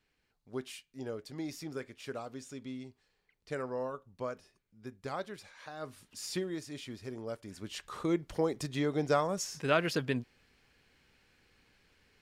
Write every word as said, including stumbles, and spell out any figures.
which, you know, to me seems like it should obviously be Tanner Roark, but the Dodgers have serious issues hitting lefties, which could point to Gio Gonzalez. The Dodgers have been